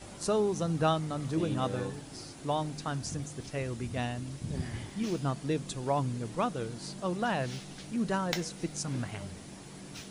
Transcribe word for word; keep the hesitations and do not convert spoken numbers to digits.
Souls undone, undoing others, long time since the tale began. You would not live to wrong your brothers. Oh lad, you died as fit some man.